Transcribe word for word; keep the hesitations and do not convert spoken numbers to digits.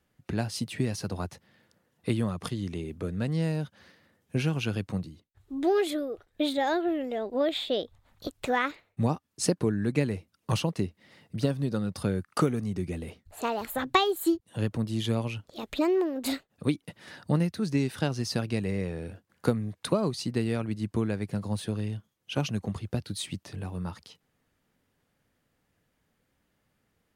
plat situé à sa droite. Ayant appris les bonnes manières, Georges répondit « Bonjour, Georges le Rocher. Et toi ?» « Moi, c'est Paul le Galet. Enchanté. Bienvenue dans notre colonie de galets. »« Ça a l'air sympa ici, » répondit Georges. « Il y a plein de monde. »« Oui, on est tous des frères et sœurs galets. Euh, comme toi aussi d'ailleurs, lui dit Paul avec un grand sourire. Georges ne comprit pas tout de suite la remarque.